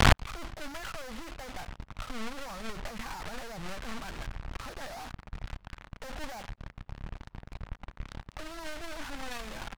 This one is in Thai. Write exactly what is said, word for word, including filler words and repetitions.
คือกูไม่เคยที่ไปแบบหึงหวงหรือไปถามอะไรแบบนี้กับมันเข้าใจปะแต่กูแบบไม่รู้จะทำอะไรอ่ะ